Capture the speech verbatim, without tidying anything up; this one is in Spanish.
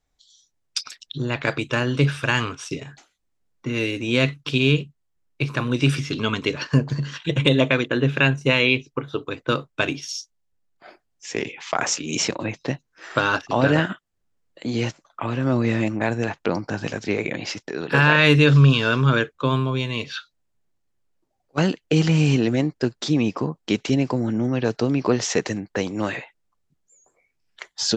La capital de Francia. Te diría que está muy difícil, no mentira. La capital de Francia es, por supuesto, París. Sí, facilísimo, ¿viste? Fácil, claro. Ahora, y es- ahora me voy a vengar de las preguntas de la trivia que me hiciste tú la otra vez. Ay, Dios mío, vamos a ver cómo viene eso. ¿Cuál es el elemento químico que tiene como número atómico el setenta y nueve?